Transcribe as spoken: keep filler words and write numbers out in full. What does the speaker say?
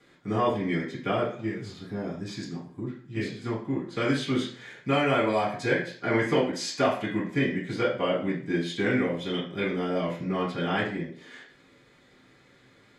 And the whole thing nearly tipped over. Yes. I was like, oh, this is not good. Yes. This is not good. So this was no naval architect, and we thought we'd stuffed a good thing because that boat with the stern drives in it, even though they were from nineteen eighty, and